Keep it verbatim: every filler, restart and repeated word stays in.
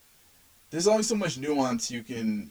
there's only so much nuance you can